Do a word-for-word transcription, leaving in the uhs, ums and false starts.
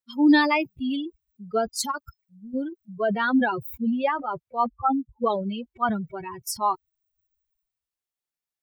पाहुनालाई तिल, गच्छक, गुर, बदाम र फुलिया वा पपकर्न खुवाउने परम्परा छ।